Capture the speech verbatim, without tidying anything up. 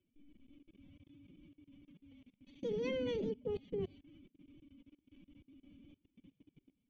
Вселенная и космос.